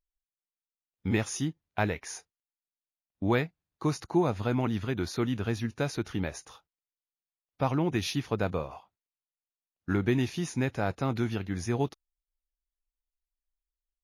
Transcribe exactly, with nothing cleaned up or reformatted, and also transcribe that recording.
Merci, Alex. Ouais, Costco a vraiment livré de solides résultats ce trimestre. Parlons des chiffres d'abord. Le bénéfice net a atteint deux virgule zéro